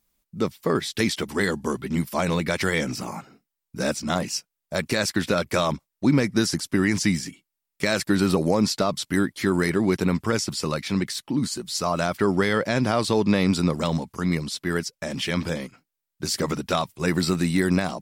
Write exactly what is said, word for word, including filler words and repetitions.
The first taste of rare bourbon you finally got your hands on. That's nice. At Caskers dot com, we make this experience easy. Caskers is a one-stop spirit curator with an impressive selection of exclusive, sought-after, rare, and household names in the realm of premium spirits and champagne. Discover the top flavors of the year now